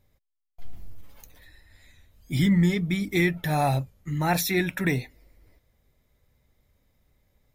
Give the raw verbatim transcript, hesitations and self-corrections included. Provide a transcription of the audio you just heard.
He may be at Marseille today.